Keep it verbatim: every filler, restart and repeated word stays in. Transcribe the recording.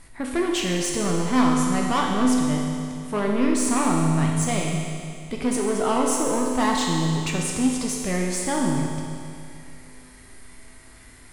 Her furniture is still in the house, and I bought most of it, for a mere song, you might say, because it was all so old-fashioned that the trustees despaired of selling it.